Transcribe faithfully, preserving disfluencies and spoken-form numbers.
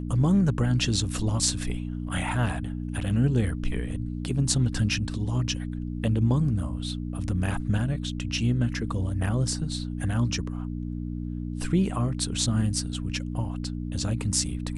Among the branches of philosophy, I had, at an earlier period, given some attention to logic, and among those, of the mathematics to geometrical analysis and algebra. Three arts or sciences which ought, as I conceive, to